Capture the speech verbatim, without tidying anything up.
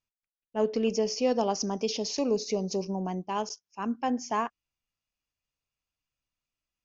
La utilització de les mateixes solucions ornamentals fan pensar